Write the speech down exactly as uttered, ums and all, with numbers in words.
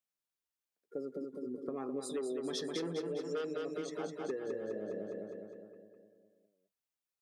كذا كذا كذا المجتمع المصري ومشاكلهم، وازاي ان مفيش حد